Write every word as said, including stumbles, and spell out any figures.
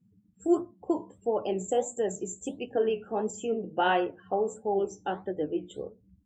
Food cooked for ancestors is typically consumed by households after the ritual.